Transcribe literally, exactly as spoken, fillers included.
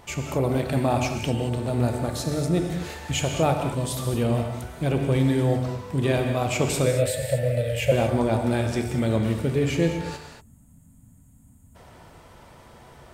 Sokkal, amelyeken más úton módon nem lehet megszerezni, és hát látjuk azt, hogy az Európai Unió, ugye már sokszor én azt szoktam mondani, hogy saját magát nehezíti meg a működését.